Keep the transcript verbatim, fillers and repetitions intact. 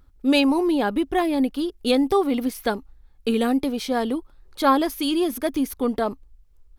మేము మీ అభిప్రాయానికి ఎంతో విలువిస్తాం, ఇలాంటి విషయాలు చాలా సీరియస్గా తీసుకుంటాం.